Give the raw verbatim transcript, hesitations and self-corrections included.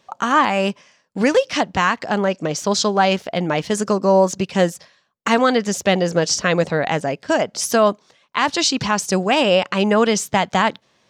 I really cut back on like my social life and my physical goals because I wanted to spend as much time with her as I could. So after she passed away, I noticed that that